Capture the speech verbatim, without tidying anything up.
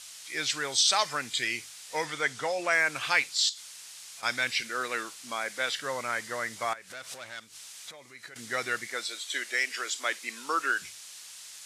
Israel's sovereignty over the Golan Heights. I mentioned earlier, my best girl and I going by Bethlehem, told we couldn't go there because it's too dangerous, might be murdered.